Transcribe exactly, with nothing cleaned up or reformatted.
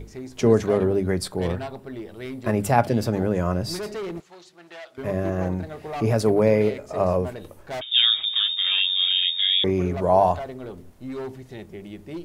George wrote a really great score, and he tapped into something really honest, and he has a way of very raw.